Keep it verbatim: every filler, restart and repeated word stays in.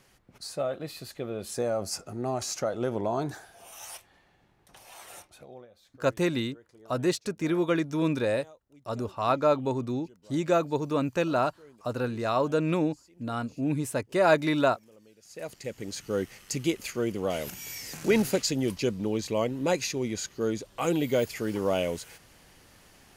So let's just give ourselves a nice straight level line. ಕಥೆಲಿ ಅದೆಷ್ಟು ತಿರುವುಗಳಿದ್ವು ಅಂದ್ರೆ ಅದು ಹಾಗಾಗ್ಬಹುದು ಹೀಗಾಗ್ಬಹುದು ಅಂತೆಲ್ಲ ಅದ್ರಲ್ಲಿ ಯಾವುದನ್ನೂ ನಾನ್ ಊಹಿಸಕ್ಕೆ ಆಗ್ಲಿಲ್ಲ. South tapping screw to get through the rail. When fixing your jib noise line, make sure your screws only go through the rails.